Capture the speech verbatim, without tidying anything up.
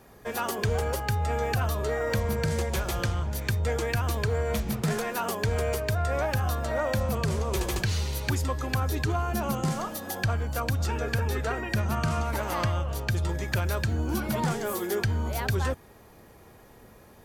We smoke marijuana, and it's a witch in the land. We smoke the cannabis,